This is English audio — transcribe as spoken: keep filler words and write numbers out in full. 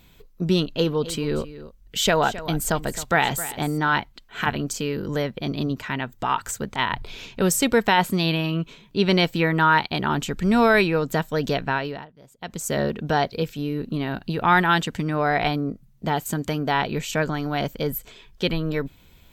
being able to show up and self-express and not having to live in any kind of box with that. It was super fascinating. Even if you're not an entrepreneur, you'll definitely get value out of this episode. But if you, you know, you are an entrepreneur and that's something that you're struggling with, is getting your